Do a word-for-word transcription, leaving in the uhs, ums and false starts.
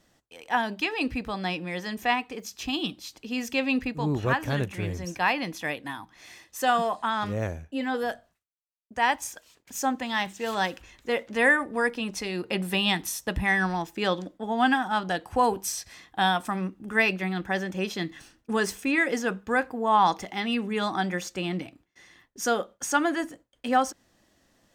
uh, giving people nightmares. In fact, it's changed. He's giving people Ooh, positive kind of dreams, dreams and guidance right now. So, um, yeah. you know, the that's something I feel like they're, they're working to advance the paranormal field. One of the quotes uh, from Greg during the presentation was, "Fear is a brick wall to any real understanding." So some of the, th- he also,